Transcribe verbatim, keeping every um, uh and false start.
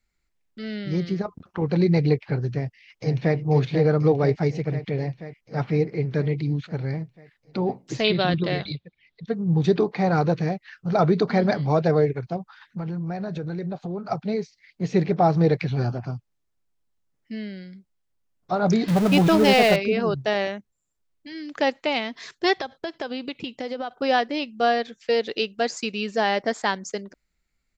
ये चीज हम्म। हम टोटली नेग्लेक्ट कर देते हैं. इनफैक्ट मोस्टली अगर हम लोग वाईफाई से कनेक्टेड है या फिर इंटरनेट यूज कर रहे हैं, तो सही इसके थ्रू जो बात है। रेडिएशन, इनफैक्ट मुझे तो खैर आदत है, मतलब अभी तो खैर मैं हम्म। बहुत अवॉइड करता हूँ. मतलब मैं ना जनरली अपना फोन अपने इस, इस सिर के पास में ही रख के सो जाता था. हम्म। और अभी मतलब ये तो मोस्टली लोग है, ऐसा करते ये नहीं है. होता है। हम्म, करते हैं। पर तब तक तभी भी ठीक था, जब आपको याद है एक बार, फिर एक बार सीरीज आया था सैमसंग